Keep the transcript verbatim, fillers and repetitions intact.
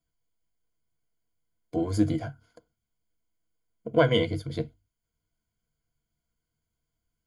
不是地毯，外面也可以出现。